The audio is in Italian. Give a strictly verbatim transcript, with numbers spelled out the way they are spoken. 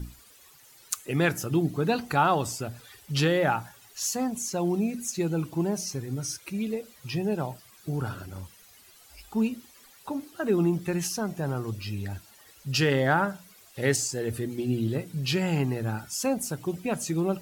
Emersa dunque dal caos, Gea, senza unirsi ad alcun essere maschile, generò Urano. E qui compare un'interessante analogia. Gea, essere femminile, genera, senza accoppiarsi con alcun